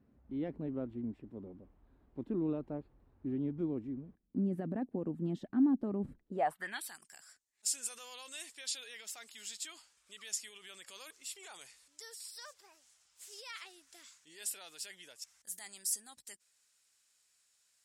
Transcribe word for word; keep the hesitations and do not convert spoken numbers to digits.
I jak najbardziej mi się podoba. Po tylu latach, że nie było zimy. Nie zabrakło również amatorów jazdy na sankach. Syn zadowolony? Pierwsze jego sanki w życiu? Niebieski ulubiony kolor i śmigamy. To super! Jajda! I jest radość, jak widać. Zdaniem synoptyk